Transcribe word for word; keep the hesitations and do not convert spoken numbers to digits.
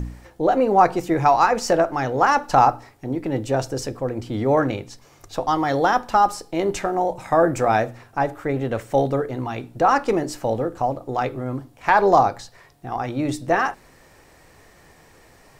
Let me walk you through how I've set up my laptop, and you can adjust this according to your needs. So on my laptop's internal hard drive, I've created a folder in my Documents folder called Lightroom Catalogs. Now I use that